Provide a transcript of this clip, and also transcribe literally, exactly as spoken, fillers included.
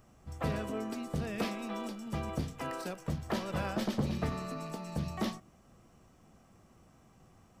everything except what I need.